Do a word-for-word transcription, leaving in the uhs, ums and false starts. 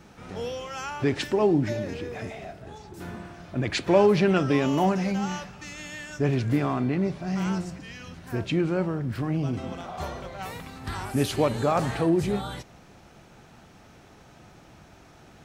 The explosion is at hand. An explosion of the anointing that is beyond anything that you've ever dreamed of. And it's what God told you.